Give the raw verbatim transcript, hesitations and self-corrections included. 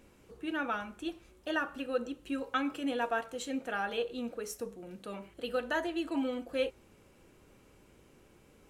più in avanti e l'applico di più anche nella parte centrale in questo punto. Ricordatevi comunque